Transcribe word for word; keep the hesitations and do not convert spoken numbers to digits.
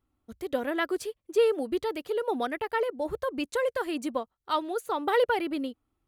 ମତେ ଡର ଲାଗୁଛି ଯେ ଏ ମୁଭିଟା ଦେଖିଲେ ମୋ' ମନଟା କାଳେ ବହୁତ ବିଚଳିତ ହେଇଯିବ, ଆଉ ମୁଁ ସମ୍ଭାଳି ପାରିବିନି ।